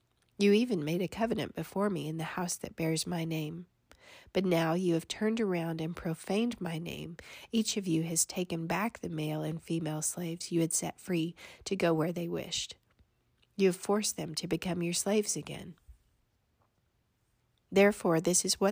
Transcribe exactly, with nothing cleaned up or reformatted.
You even made a covenant before me in the house that bears my name. But now you have turned around and profaned my name. Each of you has taken back the male and female slaves you had set free to go where they wished. You have forced them to become your slaves again. Therefore, this is what